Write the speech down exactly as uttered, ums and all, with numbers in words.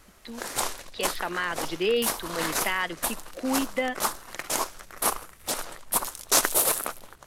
que é chamado direito humanitário, que cuida